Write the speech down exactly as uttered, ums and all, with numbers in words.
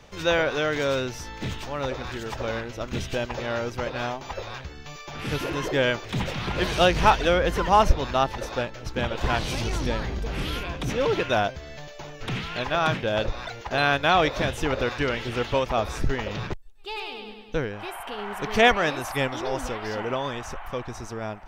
There, there goes one of the computer players. I'm just spamming arrows right now. Because in this game, if, like, how, it's impossible not to spam, spam attacks in this game. See, look at that. And now I'm dead. And now we can't see what they're doing because they're both off screen. There we go. The camera in this game is also weird. It only focuses around